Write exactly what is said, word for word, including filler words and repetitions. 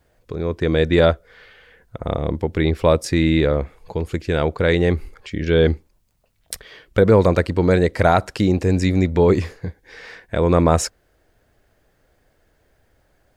plnilo tie médiá a popri inflácii a konflikte na Ukrajine. Čiže prebehol tam taký pomerne krátky, intenzívny boj Elona Musk